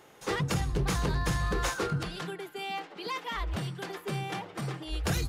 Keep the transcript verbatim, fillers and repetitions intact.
నీ గుడిసే పిలగా నీ గుడిసే నీ గుడిసే